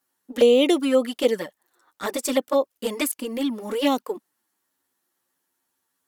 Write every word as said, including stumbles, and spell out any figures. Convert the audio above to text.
Blade ഉപയോഗിക്കരുത്. അത് ചിലപ്പോ എന്റെ സ്കിന്നിൽ മുറിയാക്കും.